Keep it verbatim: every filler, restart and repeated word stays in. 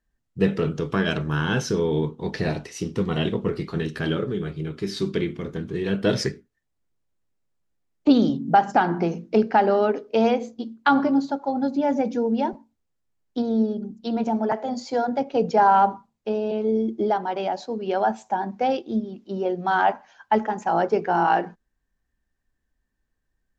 De pronto pagar más o, o quedarte sin tomar algo, porque con el calor me imagino que es súper importante hidratarse. Sí, bastante. El calor es, y aunque nos tocó unos días de lluvia y, y me llamó la atención de que ya el- la marea subía bastante y, y el mar alcanzaba a llegar